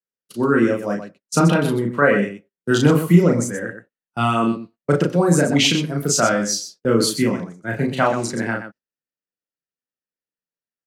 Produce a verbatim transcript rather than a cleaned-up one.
worry of like, sometimes when we pray, there's no feelings there. Um, but the point is that we shouldn't emphasize those feelings. I think Calvin's going to have